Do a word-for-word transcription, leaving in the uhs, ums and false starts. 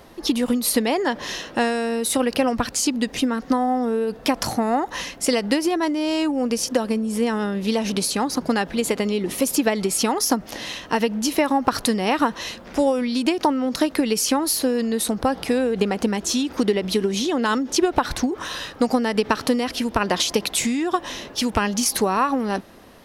qui dure une semaine, euh, sur lequel on participe depuis maintenant euh, quatre ans. C'est la deuxième année où on décide d'organiser un village des sciences, hein, qu'on a appelé cette année le Festival des sciences, avec différents partenaires, pour l'idée étant de montrer que les sciences ne sont pas que des mathématiques ou de la biologie, on a un petit peu partout. Donc on a des partenaires qui vous parlent d'architecture, qui vous parlent d'histoire, on a